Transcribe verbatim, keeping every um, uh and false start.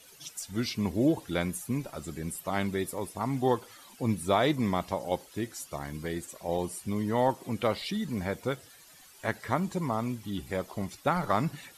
zwischen hochglänzend, also den Steinways aus Hamburg, und Seidenmatter-Optik, Steinways aus New York, unterschieden hätte, erkannte man die Herkunft daran,